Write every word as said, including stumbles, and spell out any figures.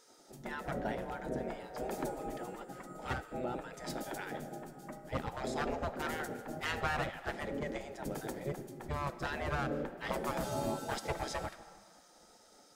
त्यहाँबाट तैबाट चाहिँ नि यहाँ जुन कुनै ठाउँमा उहाँ मान्छे सजेर आयो है। अब सर्नुको कारण त्यहाँ गएर हेर्दाखेरि के देखिन्छ भन्दाखेरि त्यो जहाँनिर आएको बस्ती बसेको ठाउँ